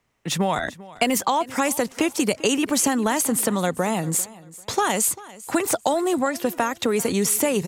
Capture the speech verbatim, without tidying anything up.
more. And is all priced at fifty to eighty percent less than similar brands. Plus, Quince only works with factories that use safe,